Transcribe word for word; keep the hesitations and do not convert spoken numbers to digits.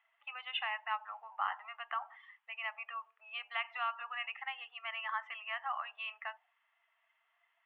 की वजह शायद मैं आप लोगों को बाद में बताऊं, लेकिन अभी तो ये ब्लैक जो आप लोगों ने देखा ना, यही मैंने यहाँ से लिया था और ये इनका